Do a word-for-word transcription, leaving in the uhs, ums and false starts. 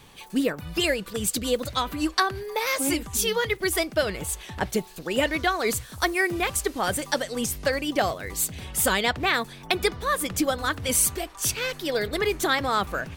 We are very pleased to be able to offer you a massive two hundred percent bonus, up to three hundred dollars on your next deposit of at least thirty dollars. Sign up now and deposit to unlock this spectacular limited time offer